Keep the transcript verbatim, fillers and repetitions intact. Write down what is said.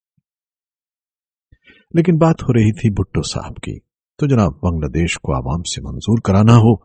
लेकिन बात हो रही थी भुट्टो साहब की, तो जनाब बांग्लादेश को आवाम से मंजूर कराना हो